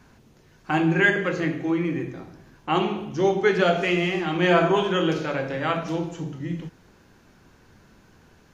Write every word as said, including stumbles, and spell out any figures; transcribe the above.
Hundred percent कोई नहीं देता। हम जॉब पे जाते हैं, हमें हर रोज डर लगता रहता है यार जॉब छूट गई तो